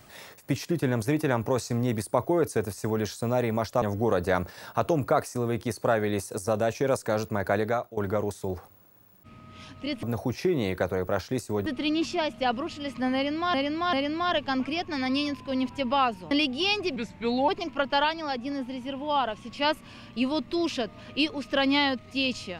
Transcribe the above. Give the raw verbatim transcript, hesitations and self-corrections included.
Впечатлительным зрителям просим не беспокоиться, это всего лишь сценарий масштаба в городе. О том, как силовики справились с задачей, расскажет моя коллега Ольга Русул. тридцать учений, которые прошли сегодня. Три несчастья обрушились на Наринмар, Наринмар, Наринмар и конкретно на Ненецкую нефтебазу. На легенде беспилотник протаранил один из резервуаров. Сейчас его тушат и устраняют течи.